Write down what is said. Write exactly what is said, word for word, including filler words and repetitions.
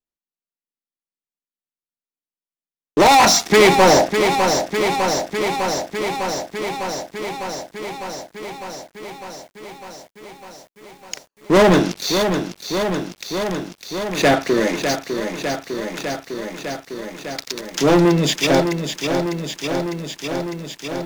Lost people, people, people, people, people, people, people, people, people, Romans, Romans, Romans, Romans, Romans, chapter eight, chapter eight, chapter eight, chapter eight, chapter eight, chapter eight, Romans, Romans, Romans, Romans, Romans, Romans,